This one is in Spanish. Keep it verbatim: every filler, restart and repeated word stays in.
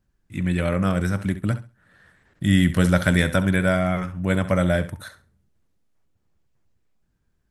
y me llevaron a ver esa película. Y pues la calidad también era buena para la época.